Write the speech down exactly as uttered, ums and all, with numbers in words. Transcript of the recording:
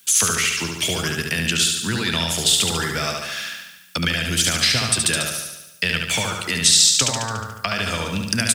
first reported, and just really an awful story about a man who's found shot to death in a park in Star, Idaho. And that's